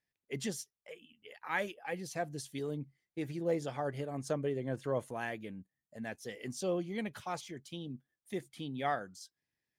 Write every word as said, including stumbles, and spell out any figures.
It just, I, I just have this feeling if he lays a hard hit on somebody, they're going to throw a flag and, and that's it. And so you're going to cost your team fifteen yards.